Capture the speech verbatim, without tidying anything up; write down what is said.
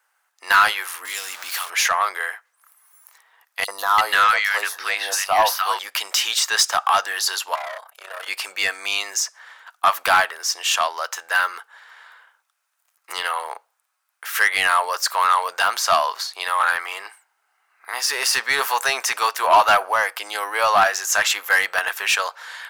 now you've really become stronger. And now you're, now in, a you're in a place within yourself, yourself where you can teach this to others as well. You know, you can be a means of guidance, inshallah, to them, you know, figuring out what's going on with themselves, you know what I mean? And it's, it's a beautiful thing to go through all that work, and you'll realize it's actually very beneficial.